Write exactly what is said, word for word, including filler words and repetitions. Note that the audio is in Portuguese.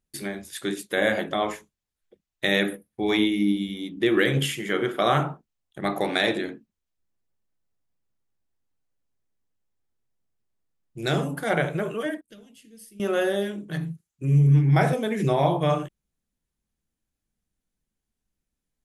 isso, né? Essas coisas de terra e tal. É, foi The Ranch, já ouviu falar? É uma comédia. Não, cara, não, não é tão antiga assim. Ela é, é mais ou menos nova.